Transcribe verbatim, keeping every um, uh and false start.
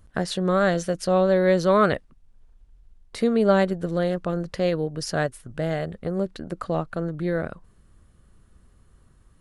I surmise that's all there is on it." Toomey lighted the lamp on the table beside the bed and looked at the clock on the bureau.